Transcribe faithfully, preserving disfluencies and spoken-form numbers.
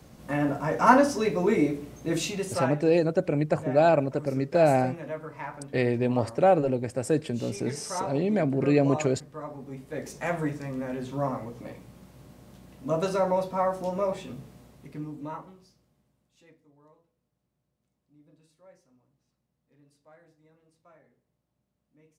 And I honestly believe if she decides, o sea, no te, no te permita jugar, no te permita eh, demostrar de lo que estás hecho. Entonces, a mí me aburría mucho eso. Love is our most powerful emotion. It can move mountains, shape the world, and even destroy someone. It inspires the uninspired, makes